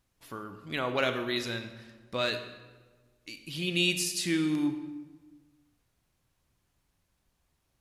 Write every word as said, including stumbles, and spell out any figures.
for, you know, whatever reason, but he needs to